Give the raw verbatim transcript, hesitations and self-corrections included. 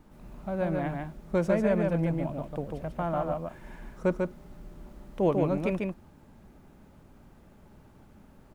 เข้าใจไหมคือไส้เดือนมันจะมีหัวกับตูดใช่ป่ะแล้วคือตูดมันก็กิน